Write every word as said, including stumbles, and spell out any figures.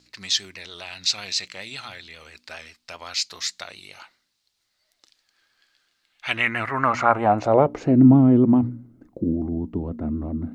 ihmisyydellään sai sekä ihailijoita että vastustajia. Hänen runosarjansa Lapsen maailma kuuluu tuotannon